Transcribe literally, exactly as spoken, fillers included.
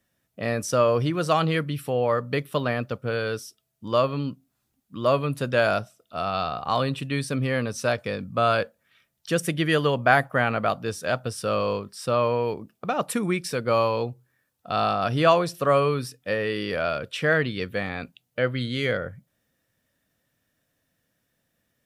And so he was on here before, big philanthropist, love him, love him to death. Uh, I'll introduce him here in a second, but just to give you a little background about this episode. So about two weeks ago, uh, he always throws a uh, charity event every year.